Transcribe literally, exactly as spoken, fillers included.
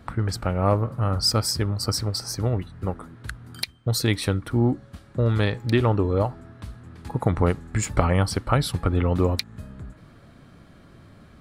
Plus, mais c'est pas grave. Ah, ça c'est bon, ça c'est bon, ça c'est bon, oui. Donc, on sélectionne tout. On met des Landauer. Quoi qu'on pourrait plus pareil, hein, c'est pareil, ce sont pas des Landauer.